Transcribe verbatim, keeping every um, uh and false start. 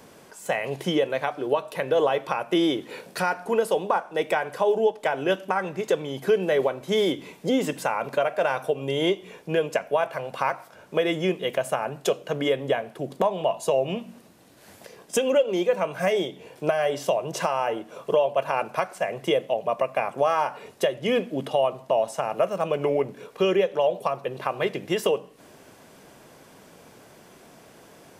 แสงเทียนนะครับหรือว่า Candlelight Party ขาดคุณสมบัติในการเข้าร่วมการเลือกตั้งที่จะมีขึ้นในวันที่ยี่สิบสามกรกฎาคมนี้เนื่องจากว่าทางพรรคไม่ได้ยื่นเอกสารจดทะเบียนอย่างถูกต้องเหมาะสมซึ่งเรื่องนี้ก็ทำให้นายสอนชายรองประธานพรรคแสงเทียนออกมาประกาศว่าจะยื่นอุทธรณ์ต่อศาลรัฐธรรมนูญเพื่อเรียกร้องความเป็นธรรมให้ถึงที่สุด